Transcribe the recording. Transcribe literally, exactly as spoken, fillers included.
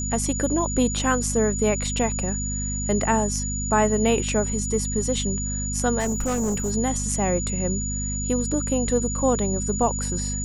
As he could not be Chancellor of the Exchequer, and as, by the nature of his disposition, some employment was necessary to him, he was looking to the cording of the boxes,